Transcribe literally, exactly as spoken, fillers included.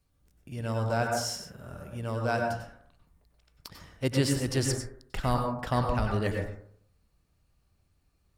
you know, that's, uh, you know, that, it just, it just com- compounded everything.